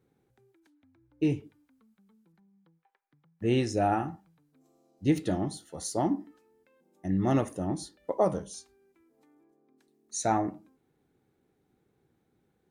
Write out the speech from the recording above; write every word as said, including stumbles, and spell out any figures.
A. These are diphthongs for some and monophthongs for others. Sound